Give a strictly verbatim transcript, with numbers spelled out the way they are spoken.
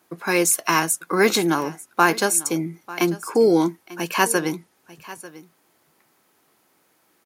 praised as original by Justin and cool by Kasavin.